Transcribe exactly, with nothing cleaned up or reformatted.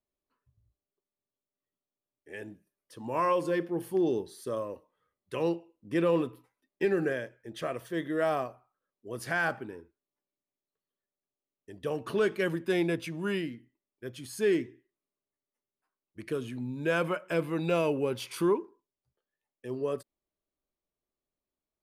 And tomorrow's April Fool's, so don't get on the internet and try to figure out what's happening. And don't click everything that you read, that you see, because you never, ever know what's true and what's